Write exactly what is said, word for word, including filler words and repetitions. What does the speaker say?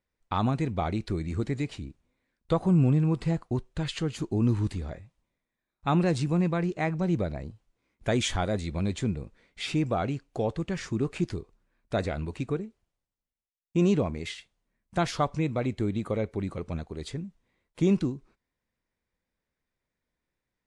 আমাদের বাড়ি তৈরি হতে দেখি, তখন মনের মধ্যে এক অত্যাশ্চর্য অনুভূতি হয়। আমরা জীবনে বাড়ি একবারই বানাই, তাই সারা জীবনের জন্য সে বাড়ি কতটা সুরক্ষিত তা জানব কি করে? ইনি রমেশ তার স্বপ্নের বাড়ি তৈরি করার পরিকল্পনা করেছেন, কিন্তু